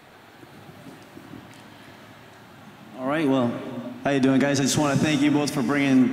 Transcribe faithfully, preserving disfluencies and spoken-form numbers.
All right, well, how you doing, guys? I just want to thank you both for bringing